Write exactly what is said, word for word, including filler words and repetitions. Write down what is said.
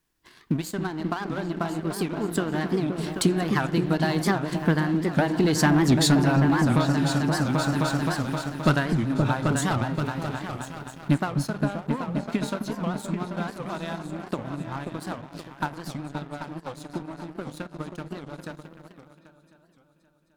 विश्वमा नेपाल र नेपालीको सिट उच्च राख्ने टिमलाई हार्दिक बधाई छ। प्रधानमन्त्री कार्कीले सामाजिक सञ्जालमा बधाई दिनुभएको छ। नेपाल सरकारको मुख्य सचिव सुमन राज अर्यालमुक्त हुनुभएको छ। आज सिंहदरबारमा बसेको मन्त्री परिषद बैठकले